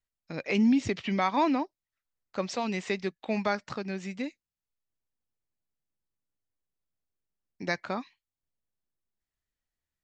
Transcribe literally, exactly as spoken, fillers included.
Euh, ennemi, c'est plus marrant, non? Comme ça, on essaye de combattre nos idées. D'accord.